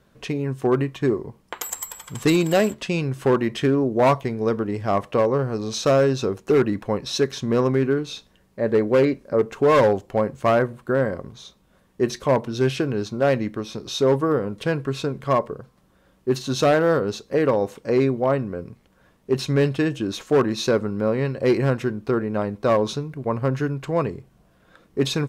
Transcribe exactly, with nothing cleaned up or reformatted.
nineteen forty-two. The nineteen forty-two Walking Liberty half dollar has a size of thirty point six millimeters and a weight of twelve point five grams. Its composition is ninety percent silver and ten percent copper. Its designer is Adolf A. Weinman. Its mintage is forty-seven million eight hundred thirty-nine thousand one hundred twenty. Its